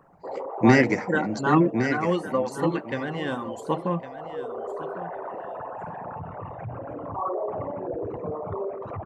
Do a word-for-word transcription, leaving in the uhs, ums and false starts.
وعلى ناجح فكرة أنا عاو- إنسان أنا ناجح عاوز أوصل لك كمان يا مصطفى،